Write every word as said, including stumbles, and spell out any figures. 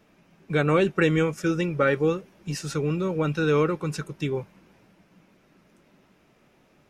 Ganó el premio Fielding Bible y su segundo Guante de Oro consecutivo.